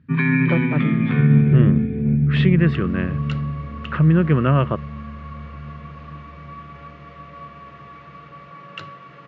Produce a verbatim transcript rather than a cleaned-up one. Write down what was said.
ったり、うん、不思議ですよね。髪の毛も長かった。